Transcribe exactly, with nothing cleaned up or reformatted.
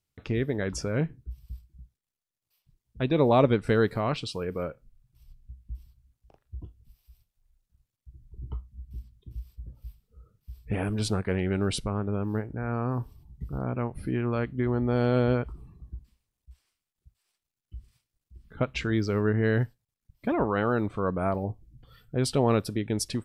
caving, I'd say. I did a lot of it very cautiously, but... yeah, I'm just not going to even respond to them right now. I don't feel like doing that. Cut trees over here. Kind of raring for a battle. I just don't want it to be against two